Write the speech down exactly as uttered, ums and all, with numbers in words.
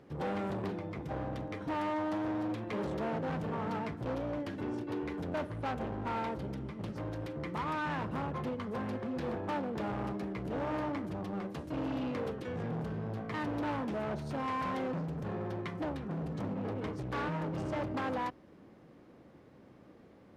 Home is where the heart is. The funny part is my heart been right here all along. No more fears and no more sighs, no more tears. I set my life